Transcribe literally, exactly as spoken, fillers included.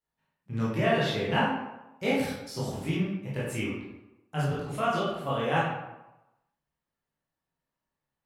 נוגע לשאלה איך סוחבים את הציוד. אז בתקופה הזאת כבר היה